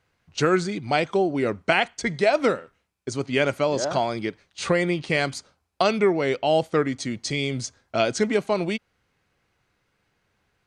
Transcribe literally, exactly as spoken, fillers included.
Jersey, Michael, we are back together, is what the N F L is yeah. calling it. Training camps underway, all thirty-two teams. Uh, it's going to be a fun week.